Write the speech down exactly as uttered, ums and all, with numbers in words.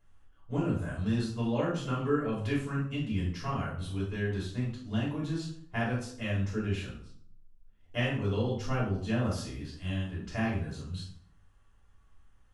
One of them is the large number of different Indian tribes with their distinct languages, habits, and traditions. And with old tribal jealousies and antagonisms,